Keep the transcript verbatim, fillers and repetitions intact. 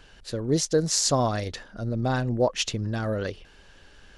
So Risdon sighed, and the man watched him narrowly.